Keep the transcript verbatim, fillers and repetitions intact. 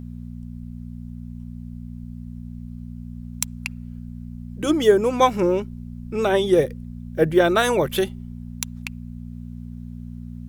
Dumienu mmɔho nnan yɛ aduanan nwɔtwe.